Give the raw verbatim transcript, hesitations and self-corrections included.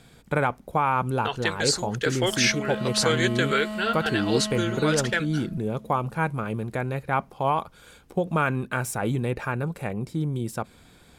ระดับความหลากหลายของจุลินทรีย์ที่พบในครั้งนี้ก็ถือเป็นเรื่องที่เหนือความคาดหมายเหมือนกันนะครับเพราะพวกมันอาศัยอยู่ในธารน้ำแข็งที่มีส